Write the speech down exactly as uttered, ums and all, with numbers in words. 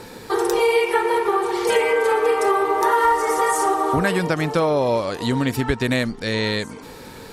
Un ayuntamiento y un municipio tiene... Eh,